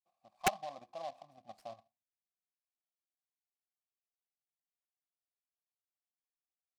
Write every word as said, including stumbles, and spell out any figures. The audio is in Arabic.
الحرب ولا بيتكلم عن الحرب ذات نفسها؟